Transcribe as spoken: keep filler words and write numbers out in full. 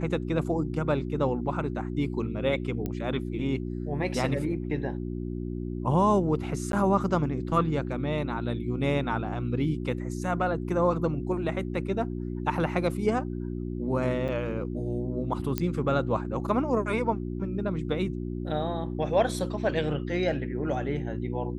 حتت كده فوق الجبل كده والبحر تحتيك والمراكب ومش عارف ايه. وميكس يعني في... غريب كده. اه وتحسها واخده من ايطاليا كمان على اليونان على امريكا، تحسها بلد كده واخده من كل حته كده، احلى حاجه فيها و... ومحطوطين في بلد واحده، وكمان قريبه مننا مش بعيد. اه وحوار الثقافة الإغريقية اللي بيقولوا عليها دي برضه